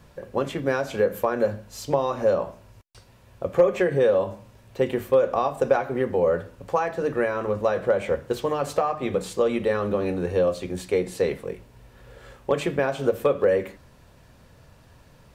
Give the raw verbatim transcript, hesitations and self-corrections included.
Once you've mastered it, find a small hill. Approach your hill, take your foot off the back of your board, apply it to the ground with light pressure. This will not stop you, but slow you down going into the hill so you can skate safely. Once you've mastered the foot brake,